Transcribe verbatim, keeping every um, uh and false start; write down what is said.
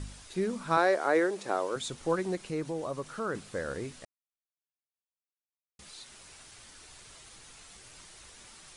Two high iron towers supporting the cable of a current ferry.